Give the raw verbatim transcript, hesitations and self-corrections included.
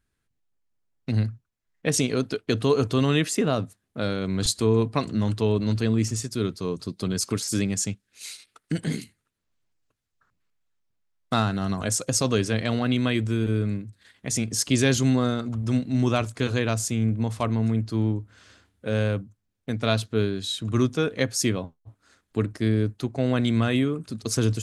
Uhum. É assim, eu tô, eu tô, eu tô na universidade, ah, mas estou, pronto, não estou não estou em licenciatura, estou estou- estou nesse cursozinho assim. Ah, não, não, é só, é só dois, é, é um ano e meio de. É assim, se quiseres uma, de mudar de carreira assim de uma forma muito, ah, entre aspas, bruta, é possível. Porque tu com um ano e meio, tu- ou seja, tu